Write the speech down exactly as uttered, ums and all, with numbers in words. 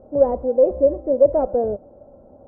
Congratulations to the couple.